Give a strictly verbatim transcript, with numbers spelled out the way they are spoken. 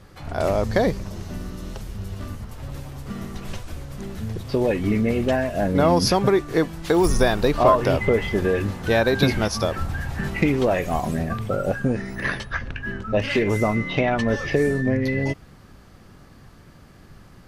Okay. So what, you made that? I mean... No, somebody, it, it was them, they fucked oh, up. Oh, he pushed it in. Yeah, they just messed up. He's like, oh man, but that shit was on camera too, man.